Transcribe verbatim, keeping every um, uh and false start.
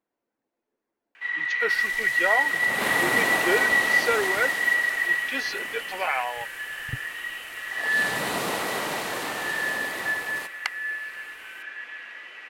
Yettḥuccu tuga, ibeddel, yesserwat, yekkes di ṭṭbaɛa.